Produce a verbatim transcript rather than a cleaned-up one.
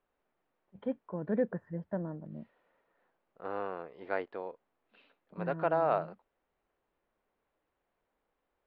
結構努力する人なんだね。うん、意外と。まあ、だから、